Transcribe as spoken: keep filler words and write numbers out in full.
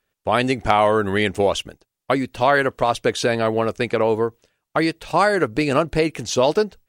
Finding power in reinforcement. Are you tired of prospects saying, I want to think it over? Are you tired of being an unpaid consultant?